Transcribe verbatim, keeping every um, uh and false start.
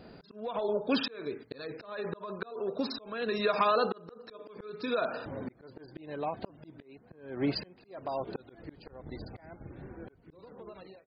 waxa uu ku sheegay inay tahay dabagal uu ku sameeyo xaaladda dadka qaxootiga. Because there's been a lot of debate uh, recently about uh, the future of this camp.